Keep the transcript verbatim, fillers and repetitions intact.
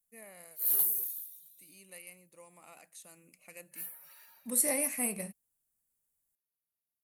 حاجة تقيلة يعني، دراما اكشن الحاجات دي؟ بصي اي حاجه.